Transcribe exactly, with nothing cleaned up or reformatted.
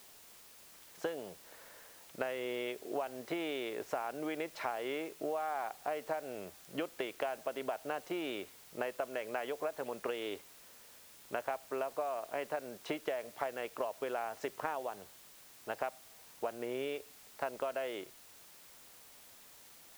ซึ่งในวันที่ศาลวินิจฉัยว่าให้ท่านยุติการปฏิบัติหน้าที่ในตำแหน่งนายกรัฐมนตรีนะครับแล้วก็ให้ท่านชี้แจงภายในกรอบเวลาสิบห้าวันนะครับวันนี้ท่านก็ได้